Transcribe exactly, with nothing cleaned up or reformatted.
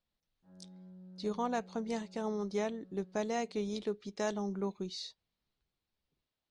Durant la Première Guerre mondiale, le palais accueillit l'hôpital anglo-russe.